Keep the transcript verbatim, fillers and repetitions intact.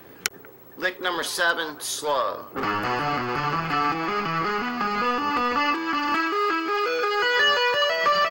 Lick number seven, slow.